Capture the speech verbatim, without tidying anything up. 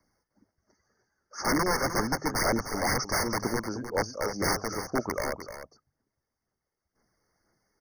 Fango Ratolite ist eine vom Aussterben bedrohte südostasiatische Vogelart.